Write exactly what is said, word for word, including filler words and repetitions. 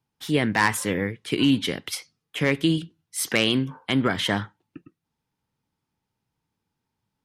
key ambassador to Egypt, Turkey, Spain, and Russia.